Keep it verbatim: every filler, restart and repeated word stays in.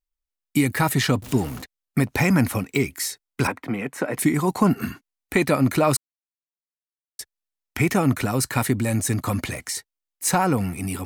Ihr Kaffeeshop boomt. Mit Payment von X bleibt mehr Zeit für Ihre Kunden. Peter und Klaus Peter und Klaus Kaffeeblends sind komplex. Zahlungen in Ihrem